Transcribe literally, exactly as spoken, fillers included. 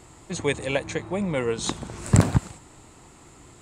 with electric wing mirrors.